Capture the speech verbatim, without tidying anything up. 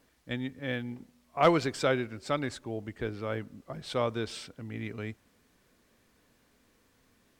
And and I was excited in Sunday school because I, I saw this immediately.